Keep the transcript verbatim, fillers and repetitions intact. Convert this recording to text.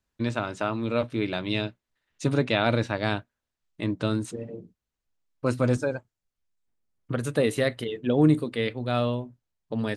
avanzaba muy rápido y la mía siempre quedaba rezagada. Entonces, pues por eso era, por eso te decía que lo único que he jugado como